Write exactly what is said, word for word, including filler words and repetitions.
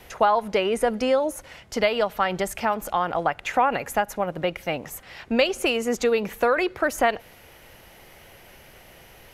twelve days of deals. Today you'll find discounts on electronics. That's one of the big things. Macy's is doing thirty percent